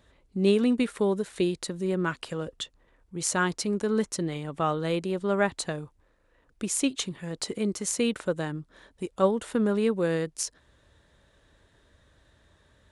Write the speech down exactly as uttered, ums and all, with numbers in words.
kneeling before the feet of the Immaculate, reciting the litany of Our Lady of Loreto, beseeching her to intercede for them, the old familiar words,